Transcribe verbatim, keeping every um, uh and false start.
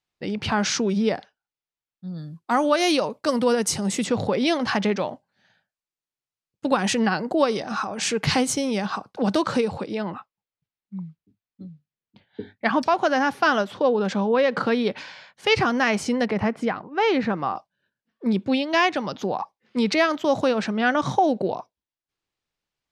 的一片树叶，嗯，而我也有更多的情绪去回应他这种，不管是难过也好，是开心也好，我都可以回应了。嗯嗯，然后包括在他犯了错误的时候，我也可以非常耐心的给他讲为什么你不应该这么做，你这样做会有什么样的后果。